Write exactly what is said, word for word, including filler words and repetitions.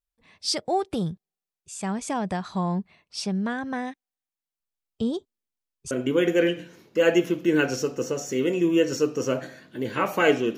是屋顶，小小的红是妈妈。咦？ divide करेल त्याआधी fifteen हा जसा तसा सेवन लिहूया जसा तसा आणि हा फाय जो